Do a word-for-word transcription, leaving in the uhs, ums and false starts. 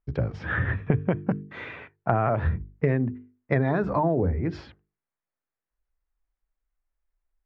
It does. uh, and and as always,